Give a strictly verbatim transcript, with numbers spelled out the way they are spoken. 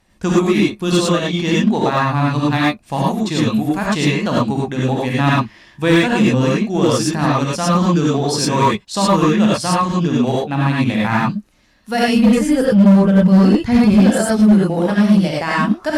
Thưa quý vị, vừa rồi là ý kiến của bà Hoàng Hồng Hạnh, Phó Vụ trưởng Vụ Pháp chế Tổng cục Đường bộ Việt Nam về các điểm mới của dự thảo luật giao thông đường bộ sửa đổi so với luật giao thông đường bộ năm hai nghìn không trăm lẻ tám. Vậy việc xây dựng một luật mới thay thế luật giao thông đường bộ năm hai nghìn không trăm lẻ tám cấp